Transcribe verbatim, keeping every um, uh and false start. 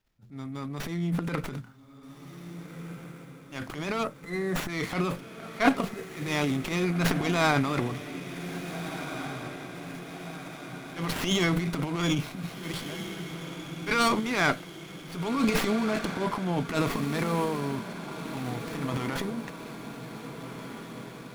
No, no, no soy mi falta de respeto. Ya, el primero es eh, Heart of, Heart of de alguien, que es la secuela a Anotherworld. De por sí yo he visto poco del original. Pero mira, supongo que si uno de estos juegos como plataformero como cinematográfico,